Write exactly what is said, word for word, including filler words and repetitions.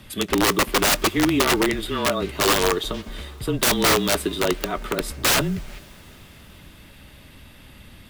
Let's make a logo for that. But here we are. We're just going to write like hello or some, some dumb little message like that. Press done.